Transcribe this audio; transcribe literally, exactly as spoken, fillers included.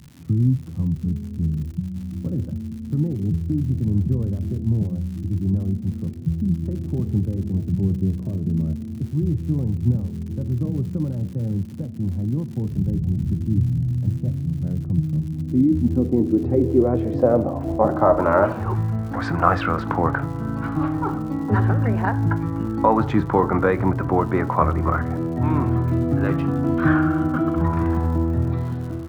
True comfort food. What is that? For me, it's food you can enjoy that bit more because you know you can trust it. Take pork and bacon with the Bourdieu quality mark. It's reassuring to know that there's always someone out there inspecting how your pork and bacon is produced and checking where it comes from. So you can tuck into a tasty rasher sambo or a carbonara or some nice roast pork. Not hungry, huh? Always choose pork and bacon with the Bourdieu quality mark. Mmm, legend.